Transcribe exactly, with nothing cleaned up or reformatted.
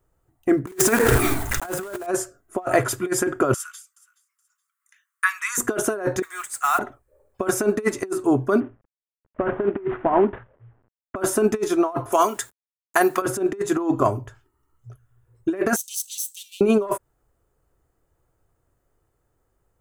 implicit as well as for explicit cursors. And these cursor attributes are percentage is open, percentage found, percentage not found, and percentage row count. Let us discuss the meaning of